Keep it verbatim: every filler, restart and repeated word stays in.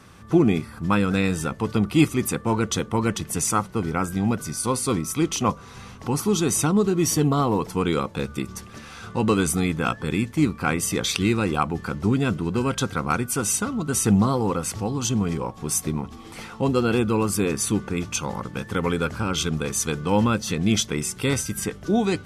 punih majoneza, potom kiflice, pogače, pogačice, saftovi, razni umaci, sosovi i slično, posluže samo da bi se malo otvorio apetit. Obavezno ide aperitiv, kajsija, šljiva, jabuka, dunja, dudovača, travarica, samo da se malo raspoložimo i opustimo. Onda na red dolaze supe i čorbe. Trebali da kažem da je sve domaće, ništa iz kesice, uvek